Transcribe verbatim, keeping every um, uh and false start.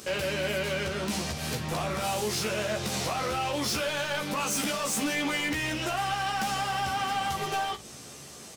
Пора уже, пора уже по звездным именам.